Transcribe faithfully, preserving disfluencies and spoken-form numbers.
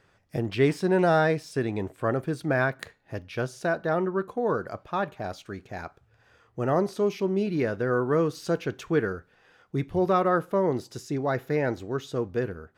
And Jason and I, sitting in front of his Mac, had just sat down to record a podcast recap, when on social media there arose such a twitter. We pulled out our phones to see why fans were so bitter.